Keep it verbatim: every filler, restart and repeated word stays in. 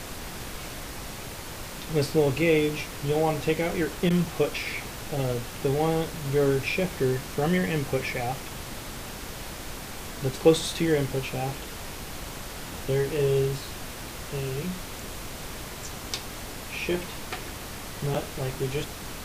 this little gauge, you'll want to take out your input, uh, the one, your shifter from your input shaft that's closest to your input shaft. There is a shift nut like we just